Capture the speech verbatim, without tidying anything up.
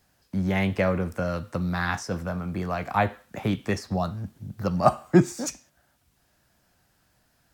yank out of the, the mass of them and be like, I hate this one the most.